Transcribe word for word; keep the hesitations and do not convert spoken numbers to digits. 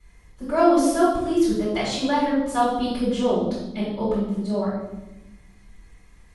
The girl was so pleased with it that she let herself be cajoled, and opened the door.